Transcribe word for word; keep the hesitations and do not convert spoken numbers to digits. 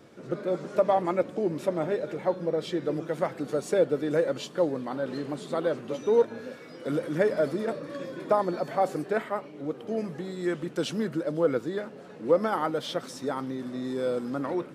بالطبع معنا تقوم ثم هيئه الحكم الرشيده مكافحه الفساد. هذه الهيئه باش تكون معنا اللي منصوص عليها بالدستور. الهيئه هذه تعمل الابحاث نتاعها وتقوم بتجميد الاموال هذه وما على الشخص يعني اللي المنعوت